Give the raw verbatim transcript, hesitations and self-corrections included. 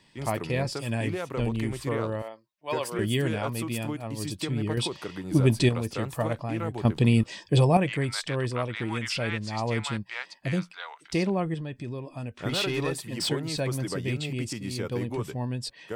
podcast, and I've known you for uh, well over a year now, maybe on, on over two years. We've been dealing with your product line, your company. There's a lot of great stories, a lot of great insight and knowledge, and I think data loggers might be a little unappreciated in certain segments of H V A C and building performance.